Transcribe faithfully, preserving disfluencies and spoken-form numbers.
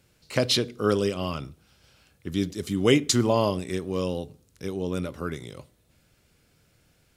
Catch it early on. If you if you wait too long, it will it will end up hurting you.